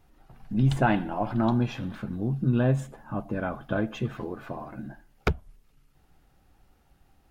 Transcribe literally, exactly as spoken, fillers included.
Wie sein Nachname schon vermuten lässt, hat er auch deutsche Vorfahren.